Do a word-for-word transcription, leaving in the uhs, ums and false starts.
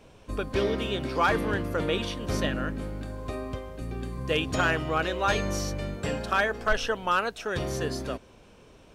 Capability and Driver Information Center, daytime running lights, and tire pressure monitoring system.